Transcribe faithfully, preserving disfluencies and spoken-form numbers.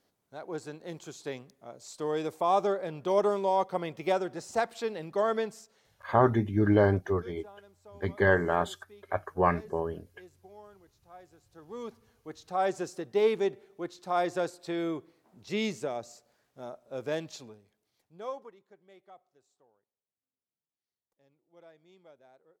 That was an interesting uh, story. The father and daughter-in-law coming together, deception in garments. How did you learn to read? The girl asked at one point. Is born, which ties us to Ruth, which ties us to David, which ties us to Jesus uh, eventually. Nobody could make up this story. And what I mean by that,